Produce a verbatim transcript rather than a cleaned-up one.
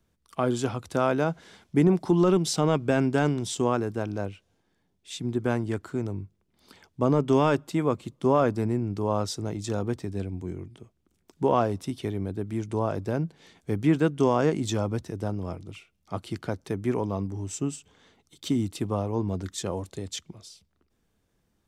Ayrıca Hak Teâlâ, benim kullarım sana benden sual ederler. Şimdi ben yakınım. Bana dua ettiği vakit dua edenin duasına icabet ederim buyurdu. Bu ayeti kerimede bir dua eden ve bir de duaya icabet eden vardır. Hakikatte bir olan bu husus iki itibar olmadıkça ortaya çıkmaz.